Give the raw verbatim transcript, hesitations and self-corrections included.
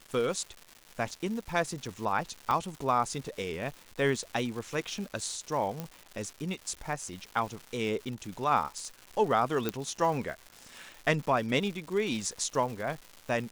First, that in the passage of light out of glass into air, there is a reflection as strong as in its passage out of air into glass, or rather a little stronger, and by many degrees stronger than